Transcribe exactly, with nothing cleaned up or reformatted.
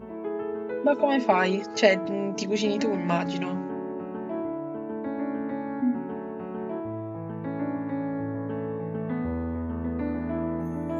Ma come fai? Cioè, mm, ti cucini tu, immagino.